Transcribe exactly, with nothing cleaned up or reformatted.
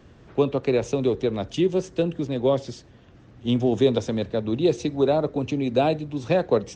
quanto à criação de alternativas, tanto que os negócios envolvendo essa mercadoria asseguraram a continuidade dos recordes